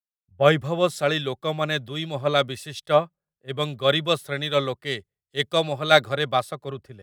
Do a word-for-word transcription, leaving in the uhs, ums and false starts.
ବୈଭବଶାଳୀ ଲୋକମାନେ ଦୁଇ ମହଲା ବିଶିଷ୍ଟ ଏବଂ ଗରିବ ଶ୍ରେଣୀର ଲୋକେ ଏକ ମହଲା ଘରେ ବାସ କରୁଥିଲେ ।